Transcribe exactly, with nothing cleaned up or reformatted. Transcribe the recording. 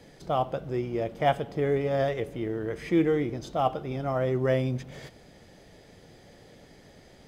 Stop at the uh, cafeteria. If you're a shooter, you can stop at the N R A range.